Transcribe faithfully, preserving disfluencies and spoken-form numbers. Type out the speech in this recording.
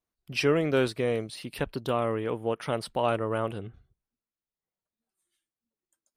During those games, he kept a diary of what transpired around him.